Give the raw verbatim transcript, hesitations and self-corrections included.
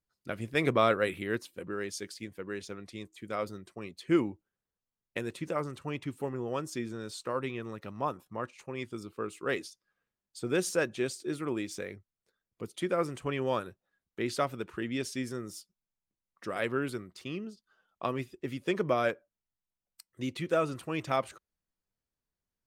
Now, if you think about it right here, it's February sixteenth, February seventeenth, two thousand twenty-two. And the two thousand twenty-two Formula One season is starting in like a month. March twentieth is the first race. So this set just is releasing. But it's two thousand twenty-one, based off of the previous season's drivers and teams. Um, if, if you think about it, the two thousand twenty Topps